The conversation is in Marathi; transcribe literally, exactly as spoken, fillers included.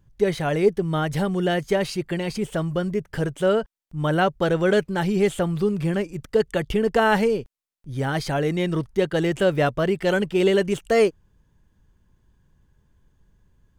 त्या शाळेत माझ्या मुलाच्या शिकण्याशी संबंधित खर्च मला परवडत नाही हे समजून घेणं इतकं कठीण का आहे? या शाळेने नृत्यकलेचं व्यापारीकरण केलेलं दिसतंय.